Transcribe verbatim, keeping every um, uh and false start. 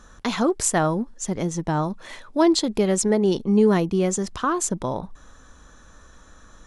"I hope so," said Isabel. "One should get as many new ideas as possible."